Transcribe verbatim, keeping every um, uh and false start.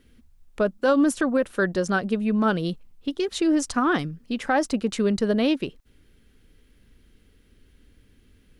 But though Mister Whitford does not give you money, he gives you his time. He tries to get you into the Navy."